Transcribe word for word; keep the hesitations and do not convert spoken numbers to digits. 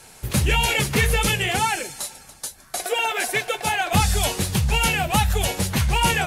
Y ahora empieza a manejar. Suavecito para abajo, para abajo, para